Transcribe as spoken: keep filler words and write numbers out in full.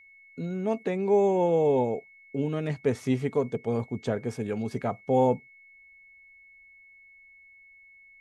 No tengo uno en específico, te puedo escuchar, qué sé yo, música pop,